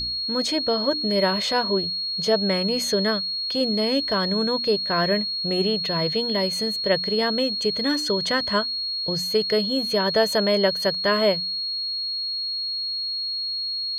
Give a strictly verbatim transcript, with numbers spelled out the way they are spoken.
मुझे बहुत निराशा हुई जब मैंने सुना कि नए कानूनों के कारण मेरी ड्राइविंग लाइसेंस प्रक्रिया में जितना सोचा था उससे कहीं ज्यादा समय लग सकता है।